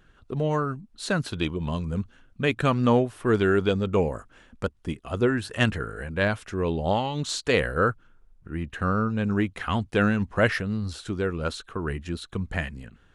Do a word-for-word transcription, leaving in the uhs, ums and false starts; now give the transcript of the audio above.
The more sensitive among them may come no further than the door, but the others enter, and after a long stare return and recount their impressions to their less courageous companion.